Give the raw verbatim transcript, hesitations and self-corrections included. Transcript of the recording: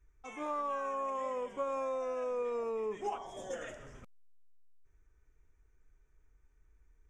Boo! Boo! What?